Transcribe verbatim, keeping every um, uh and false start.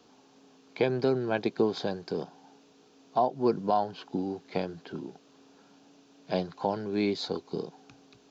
Camden Medical Centre Outward Bound School Camp two and Conway Circle